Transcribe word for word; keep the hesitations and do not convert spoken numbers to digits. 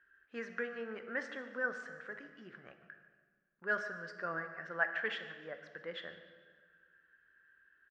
He's bringing Mister Wilson for the evening. Wilson was going as electrician of the expedition.